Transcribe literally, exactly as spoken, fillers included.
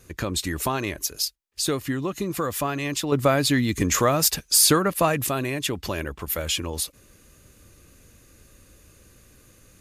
it comes to your finances. So if you're looking for a financial advisor you can trust, Certified Financial Planner Professionals